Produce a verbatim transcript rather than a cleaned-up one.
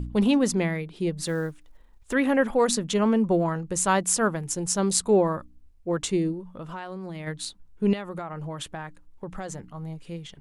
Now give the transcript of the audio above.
When he was married, he observed, three hundred horse of gentlemen born, besides servants, and some score or two of Highland lairds, who never got on horseback, were present on the occasion.